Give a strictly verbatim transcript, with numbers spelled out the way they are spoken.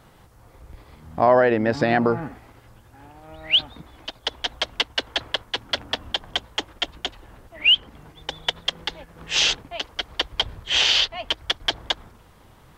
Alrighty, Miss Amber.